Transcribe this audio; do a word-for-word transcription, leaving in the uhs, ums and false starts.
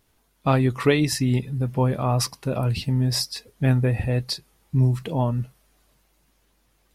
“Are you crazy?” the boy asked the alchemist when they had moved on.